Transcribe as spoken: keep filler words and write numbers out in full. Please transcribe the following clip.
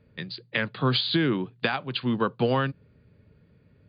and pursue that which we were born